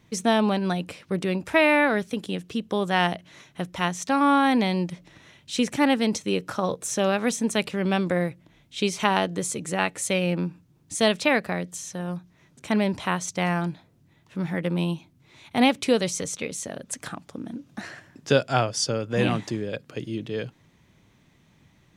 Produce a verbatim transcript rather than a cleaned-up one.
use them when, like, we're doing prayer or thinking of people that have passed on. And she's kind of into the occult. So ever since I can remember, she's had this exact same set of tarot cards. So it's kind of been passed down from her to me. And I have two other sisters, so it's a compliment. So, oh, so they yeah. don't do it, but you do.